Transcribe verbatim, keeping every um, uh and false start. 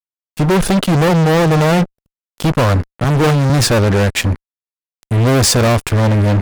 You both think you know more than I? Keep on. I'm going in this other direction." And Lewis set off to run again.